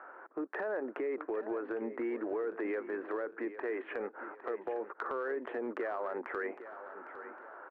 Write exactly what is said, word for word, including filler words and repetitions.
Lieutenant Gatewood was indeed worthy of his reputation for both courage and gallantry.